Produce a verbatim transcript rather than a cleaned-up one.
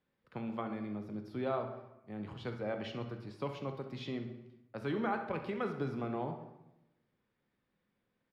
כמובן אין לי מה זה מצויר, אני חושב זה היה בשנות, סוף שנות ה-תשעים, אז היו מעט פרקים אז בזמנו,